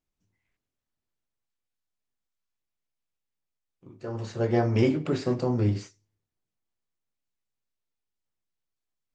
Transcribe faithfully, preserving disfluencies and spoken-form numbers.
Então você vai ganhar meio por cento ao mês.